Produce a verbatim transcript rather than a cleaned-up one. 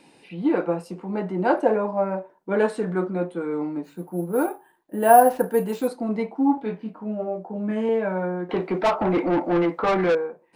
Puis, heu, bah, c'est pour mettre des notes. Alors, heu, bah, là, c'est le bloc-notes, heu, on met ce qu'on veut. Là, ça peut être des choses qu'on découpe et puis qu'on qu'on met, heu, quelque part, qu'on les on on les colle, heu